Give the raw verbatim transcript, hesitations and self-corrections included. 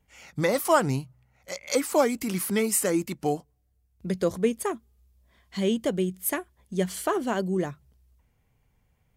מאיפה אני? איפה הייתי לפני שהייתי פה? בתוך ביצה. היית ביצה יפה ועגולה.